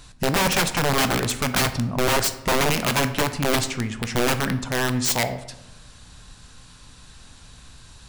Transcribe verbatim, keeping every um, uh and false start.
The Rochester murder is forgotten, along with the many other guilty mysteries which are never entirely solved.